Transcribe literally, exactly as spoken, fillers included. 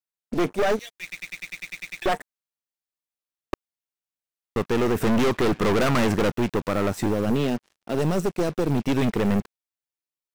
de que alguien Sotelo defendió que el programa es gratuito para la ciudadanía, además de que ha permitido incrementar